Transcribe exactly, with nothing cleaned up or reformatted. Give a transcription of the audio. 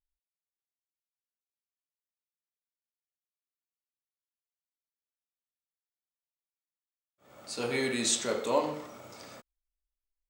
So here it is strapped on.